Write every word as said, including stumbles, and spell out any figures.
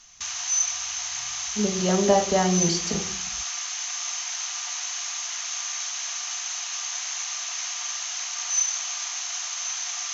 Легенда о пианисте.